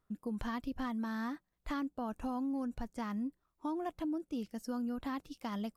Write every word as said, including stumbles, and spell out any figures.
กุมภาที่ผ่านมาท่านปอท้องโงนพระจันทร์ห้องรัฐมนตรีกระทรวงโยธาธิการและ